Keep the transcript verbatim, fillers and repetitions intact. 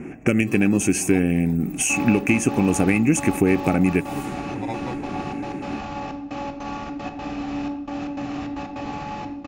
También tenemos este lo que hizo con los Avengers, que fue para mí de...